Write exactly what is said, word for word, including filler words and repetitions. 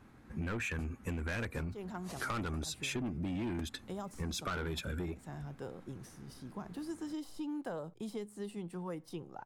notion in the Vatican, condoms shouldn't be used in spite of H I V. 它的饮食习惯，就是这些新的一些资讯就会进来。